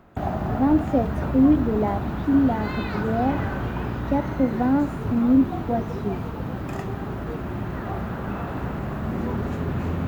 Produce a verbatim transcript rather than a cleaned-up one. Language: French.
vingt-sept rue de la Pillardière, quatre-vingt mille Poitiers